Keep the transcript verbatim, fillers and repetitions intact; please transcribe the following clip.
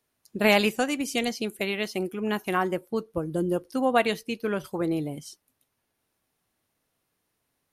Realizó divisiones inferiores en Club Nacional de Football, donde obtuvo varios títulos juveniles.